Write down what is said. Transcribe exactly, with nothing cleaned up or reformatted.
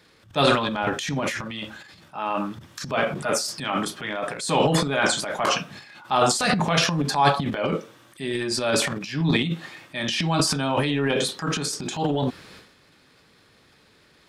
doesn't really matter too much for me. Um, but that's, you know, I'm just putting it out there. So hopefully that answers that question. Uh, the second question we'll be talking about is, uh, is from Julie, and she wants to know, hey, Yuri, I just purchased the Total One